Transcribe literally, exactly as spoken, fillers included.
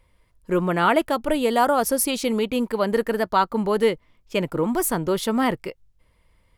ரொம்ப நாளைக்கு அப்புறம் எல்லாரும் அசோசியேஷன் மீட்டிங்குக்கு வந்திருக்கிறத பாக்கும்போது எனக்கு ரொம்ப சந்தோஷமா இருக்கு.